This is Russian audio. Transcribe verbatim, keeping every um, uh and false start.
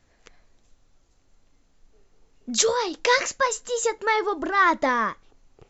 джой как спастись от моего брата